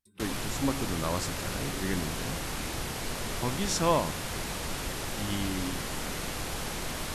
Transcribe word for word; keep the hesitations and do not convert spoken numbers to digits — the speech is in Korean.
또 숨막혀도 나왔었잖아요. 그러겠는데 거기서 이